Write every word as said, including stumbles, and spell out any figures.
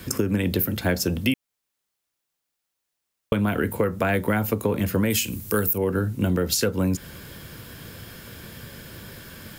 include many different types of details. We might record biographical information, birth order, number of siblings,